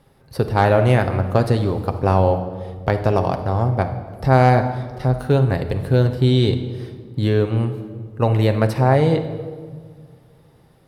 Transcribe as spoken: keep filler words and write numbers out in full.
สุดท้ายแล้วเนี่ยมันก็จะอยู่กับเราไปตลอดเนาะแบบถ้าถ้าเครื่องไหนเป็นเครื่องที่ยืมโรงเรียนมาใช้